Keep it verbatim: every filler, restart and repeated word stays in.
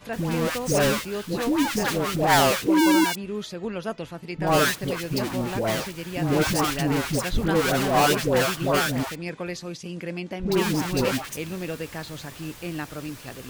Tras ciento veintiocho muertes por coronavirus, según los datos facilitados este mediodía por la Consellería de Sanidad. Tras una jornada de estabilidad este miércoles, hoy se incrementa en veintinueve el número de casos aquí en la provincia de Lugo.